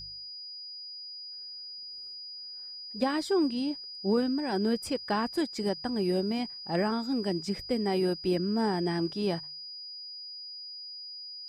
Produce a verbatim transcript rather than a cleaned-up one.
야숑기 오에머 노치 가츠치가 땅 요메 랑흥간 직대 나요 비마 남기